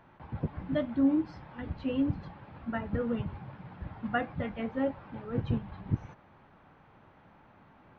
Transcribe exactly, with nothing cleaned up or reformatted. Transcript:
The dunes are changed by the wind, but the desert never changes.